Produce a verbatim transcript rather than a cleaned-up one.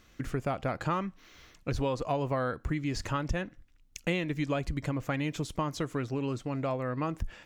food for thought dot com, as well as all of our previous content. And if you'd like to become a financial sponsor for as little as one dollar a month,